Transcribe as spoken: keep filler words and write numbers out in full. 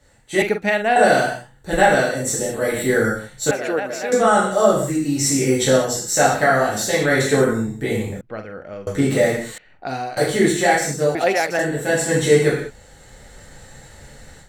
Jacob Panetta, Panetta incident right here. So Jordan Subban of the E C H L's South Carolina Stingrays, Jordan being the brother of P K, uh, accused Jacksonville Icemen defenseman Jacob